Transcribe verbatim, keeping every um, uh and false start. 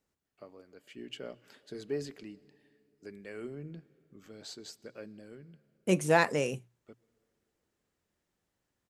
probably in the future. So it's basically the known versus the unknown. Exactly. But